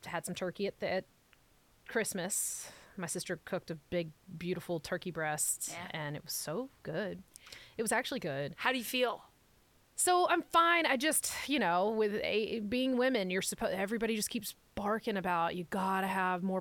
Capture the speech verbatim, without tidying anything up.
had some turkey at, the, at Christmas. My sister cooked a big, beautiful turkey breast, yeah. and it was so good. It was actually good. How do you feel? So I'm fine. I just, you know, with a, being women, you're supposed. Everybody just keeps barking about you gotta have more